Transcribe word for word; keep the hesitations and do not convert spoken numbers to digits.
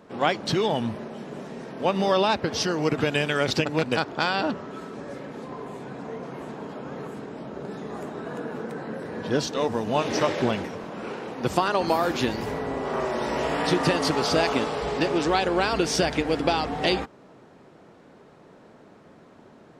Right to him. One more lap, it sure would have been interesting, wouldn't it? Just over one truck length. The final margin, two tenths of a second. It was right around a second with about eight.